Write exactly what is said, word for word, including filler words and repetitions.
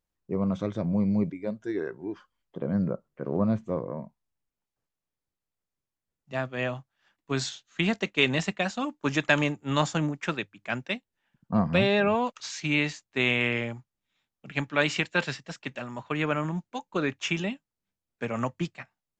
Lleva una salsa muy, muy picante que, uff, tremenda. Pero buena está, vamos. Ya veo. Pues fíjate que en ese caso, pues yo también no soy mucho de picante, Ajá. pero sí, este, por ejemplo, hay ciertas recetas que a lo mejor llevarán un poco de chile, pero no pican.